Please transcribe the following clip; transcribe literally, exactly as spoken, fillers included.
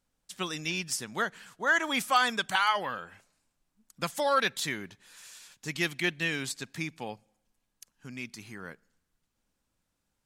desperately needs him. Where, where do we find the power, the fortitude to give good news to people who need to hear it?